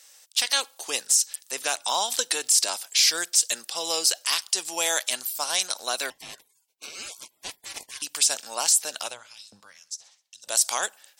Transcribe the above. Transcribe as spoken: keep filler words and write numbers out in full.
Check out Quince. They've got all the good stuff, shirts and polos, activewear, and fine leather. eighty percent less than other high-end brands. And the best part?